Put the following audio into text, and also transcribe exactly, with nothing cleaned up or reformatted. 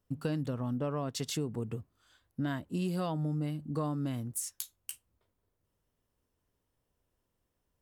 nke ndọrọ ndọrọ ọchịchị obodo na ihe omume gọọmenti.